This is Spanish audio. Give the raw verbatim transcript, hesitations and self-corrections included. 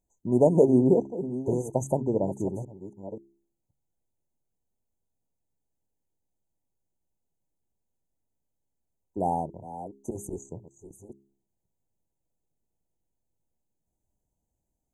¿Mi dónde vivir? Es bastante tranquilo. Claro, sí, sí, sí, sí, sí.